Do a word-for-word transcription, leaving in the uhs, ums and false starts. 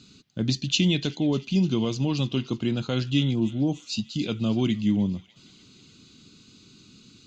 Обеспечение такого пинга возможно только при нахождении узлов в сети одного региона.